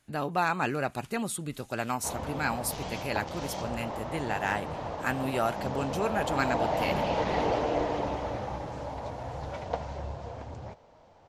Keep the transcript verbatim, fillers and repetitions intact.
da Obama. Allora partiamo subito con la nostra prima ospite, che è la corrispondente della RAI a New York. Buongiorno a Giovanna Botteri.